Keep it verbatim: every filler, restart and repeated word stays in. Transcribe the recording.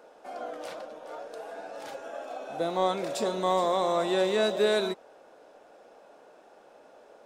بمان که مایه دل